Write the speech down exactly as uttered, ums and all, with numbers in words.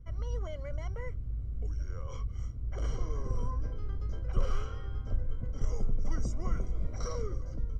Let me win, remember? Oh, yeah. No, please wait.